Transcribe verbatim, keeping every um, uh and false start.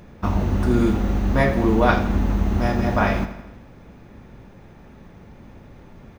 คือแม่กูรู้ว่าแม่ไม่ให้ไป